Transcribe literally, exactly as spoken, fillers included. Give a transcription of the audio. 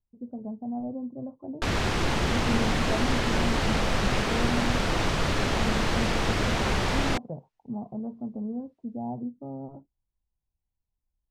Si se alcanzan a ver entre los colores. Como en los contenidos que ya dijo